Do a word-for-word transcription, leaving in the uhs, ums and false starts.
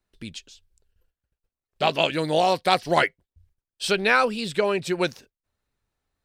speeches. That, you know, that's right. So now he's going to, with